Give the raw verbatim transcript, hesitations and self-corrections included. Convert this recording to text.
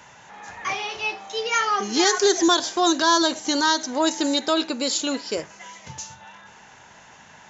Есть ли смартфон Galaxy Note восемь не только без шлюхи?